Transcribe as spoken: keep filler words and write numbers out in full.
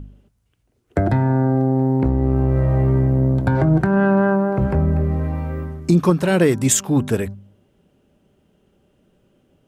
Incontrare e discutere